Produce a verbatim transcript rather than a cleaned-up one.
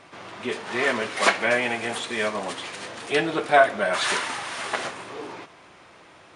get damaged by banging against the other ones. Into the pack basket.